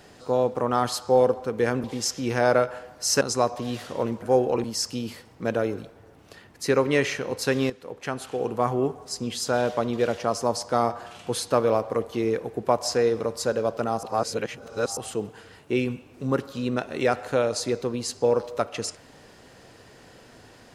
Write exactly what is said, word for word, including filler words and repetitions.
Pro náš sport během olympijských her se zlatých dvou olympijských medailí. Chci rovněž ocenit občanskou odvahu, s níž se paní Věra Čáslavská postavila proti okupaci v roce devatenáct set šedesát osm. Jejím úmrtím jak světový sport, tak český